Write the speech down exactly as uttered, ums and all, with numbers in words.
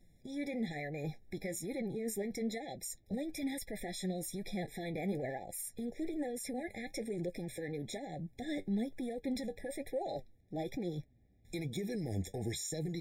You didn't hire me because you didn't use LinkedIn Jobs. LinkedIn has professionals you can't find anywhere else, including those who aren't actively looking for a new job, but might be open to the perfect role, like me. In a given month, over seventy